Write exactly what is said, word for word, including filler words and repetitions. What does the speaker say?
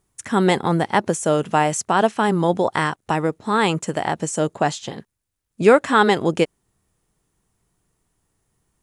Comment on the episode via Spotify mobile app by replying to the episode question. Your comment will get